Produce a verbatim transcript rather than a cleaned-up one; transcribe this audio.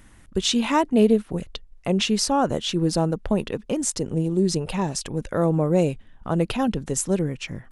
But she had native wit, and she saw that she was on the point of instantly losing caste with Earle Moray on account of this literature.